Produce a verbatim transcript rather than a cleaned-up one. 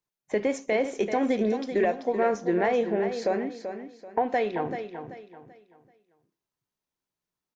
Cette espèce est endémique de la province de Mae Hong Son en Thaïlande.